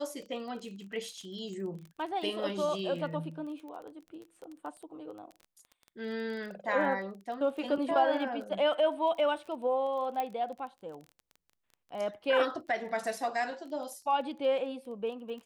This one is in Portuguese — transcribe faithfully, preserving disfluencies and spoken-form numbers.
doce, tem uma de, de prestígio. Mas é tem isso, eu, tô, de... eu já tô ficando enjoada de pizza. Não faça isso comigo, não. Hum, tá. Eu então tô ficando tenta... enjoada de pizza. Eu, eu, vou, eu acho que eu vou na ideia do pastel. É, porque... Não, tu pede um pastel salgado ou doce. Pode ter isso, bem, bem